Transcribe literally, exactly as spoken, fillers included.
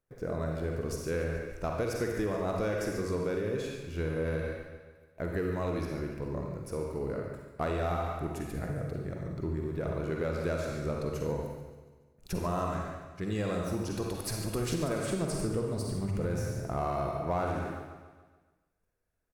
Lenže proste tá perspektíva na to, jak si to zoberieš, že ako keby mali by sme byť podľa mňa celkovo, jak aj ja, určite aj ja, to nie len druhí ľudia, ale že viac vďační za to, čo, čo máme. Že nie len furt, že toto chcem, toto ešte chcem. Všimať si tie drobnosti možno. Presne. A vážiť.